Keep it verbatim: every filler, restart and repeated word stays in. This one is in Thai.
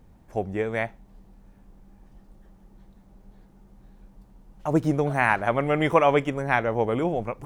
ผมเยอะไหมเอาไปกินตรงหาดครับมันมันมีคนเอาไปกินตรงหาดแบบผมหรือผม